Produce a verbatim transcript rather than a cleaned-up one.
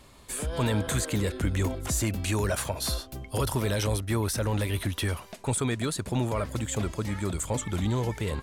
On aime tout ce qu'il y a de plus bio. C'est bio la France. Retrouvez l'agence bio au Salon de l'Agriculture. Consommer bio, c'est promouvoir la production de produits bio de France ou de l'Union européenne.